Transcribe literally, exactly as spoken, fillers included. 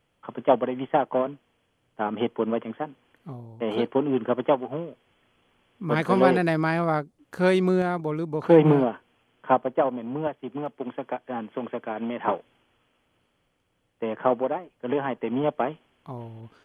ข้าพเจ้าบ่ได้วิศากรตามเหตุผลว่าจังซั่นแต่เหตุผลอื่นข้าพเจ้าบ่ฮู้หมายความว่านั่นได้หมายว่าเคยเมื่อบ่หรือบ่เคยเมื่อข้าพเจ้าแม่นเมื่อสิเมื่อปรุงสการทรงสการแม่เฒ่าแต่เขาบ่ได้ก็เลยให้แต่เมียไปอ๋อ